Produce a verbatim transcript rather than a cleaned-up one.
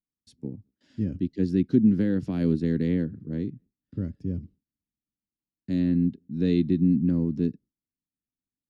Yeah. Because they couldn't verify it was air to air, right? Correct, yeah. And they didn't know that